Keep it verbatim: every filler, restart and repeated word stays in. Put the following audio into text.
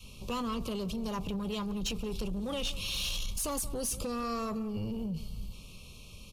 Pe altele vin de la primăria municipiului Târgu Mureș. S-a spus că